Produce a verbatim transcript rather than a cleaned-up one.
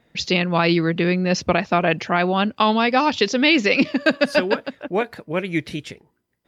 understand why you were doing this, but I thought I'd try one. Oh my gosh, it's amazing. So what what what are you teaching?